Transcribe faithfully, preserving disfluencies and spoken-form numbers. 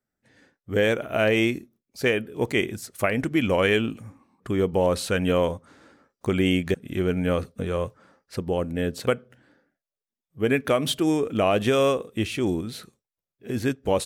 where I said, okay, it's fine to be loyal to your boss and your colleague, even your your subordinates. But when it comes to larger issues, is it possible